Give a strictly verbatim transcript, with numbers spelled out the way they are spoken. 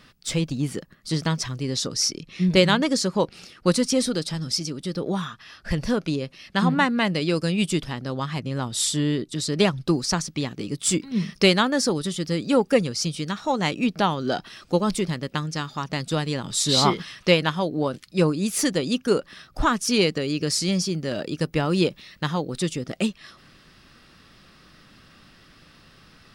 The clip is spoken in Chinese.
吹笛子，就是当长笛的首席、嗯、对，然后那个时候我就接触的传统戏剧，我觉得哇很特别，然后慢慢的又跟豫剧团的王海宁老师就是亮度莎士比亚的一个剧、嗯、对，然后那时候我就觉得又更有兴趣，那后来遇到了国光剧团的当家花旦朱安丽老师哦，对，然后我有一次的一个跨界的一个实验性的一个表演，然后我就觉得哎